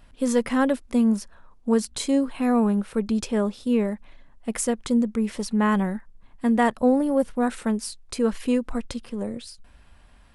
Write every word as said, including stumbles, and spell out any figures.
His account of things was too harrowing for detail here, except in the briefest manner, and that only with reference to a few particulars.